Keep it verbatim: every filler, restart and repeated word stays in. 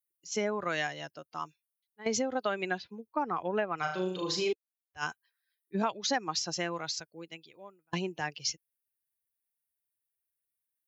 seuroja ja tota, näin seuratoiminnassa mukana olevana tuntuu siltä, että yhä useammassa seurassa kuitenkin on vähintäänkin sit